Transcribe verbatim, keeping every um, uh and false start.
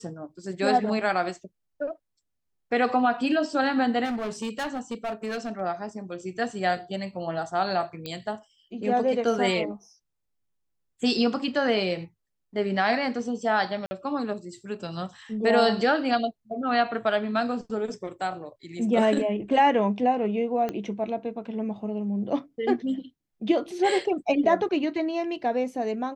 ¿no? Entonces yo claro. es muy rara vez que... Pero como aquí los suelen vender en bolsitas, así partidos en rodajas y en bolsitas, y ya tienen como la sal, la pimienta y, y un poquito de... Sí, y un poquito de, de vinagre, entonces ya, ya me los como y los disfruto, ¿no? Ya. Pero yo, digamos, no voy a preparar mi mango, solo es cortarlo y listo. Ya, ya, claro, claro, yo igual, y chupar la pepa, que es lo mejor del mundo. Sí. Yo, tú sabes que el dato que yo tenía en mi cabeza de mango